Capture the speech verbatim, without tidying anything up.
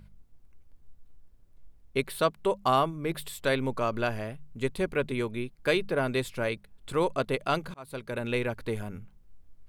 ਇੱਕ ਸਭ ਤੋਂ ਆਮ ਮਿਕਸਡ ਸਟਾਈਲ ਮੁਕਾਬਲਾ ਹੈ ਜਿੱਥੇ ਪ੍ਰਤੀਯੋਗੀ ਕਈ ਤਰ੍ਹਾਂ ਦੇ ਸਟ੍ਰਾਈਕ, ਥ੍ਰੋ ਅਤੇ ਅੰਕ ਹਾਸਲ ਕਰਨ ਲਈ ਰੱਖਦੇ ਹਨ।